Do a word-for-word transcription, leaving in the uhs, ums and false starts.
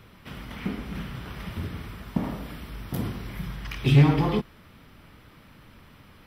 J'ai entendu